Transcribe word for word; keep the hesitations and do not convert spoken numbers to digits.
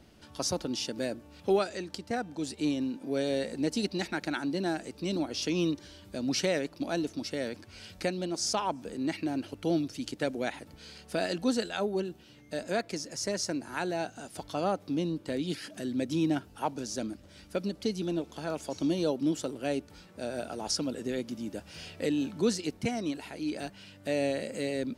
خاصة الشباب. هو الكتاب جزئين، ونتيجة ان احنا كان عندنا اثنين وعشرين مشارك مؤلف مشارك كان من الصعب ان احنا نحطهم في كتاب واحد. فالجزء الاول ركز اساسا على فقرات من تاريخ المدينة عبر الزمن، فبنبتدي من القاهرة الفاطمية وبنوصل لغاية العاصمة الإدارية الجديدة. الجزء الثاني الحقيقة